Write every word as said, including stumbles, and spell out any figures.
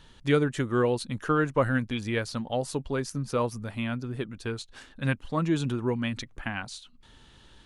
The other two girls, encouraged by her enthusiasm, also place themselves in the hands of the hypnotist, and it plunges into the romantic past.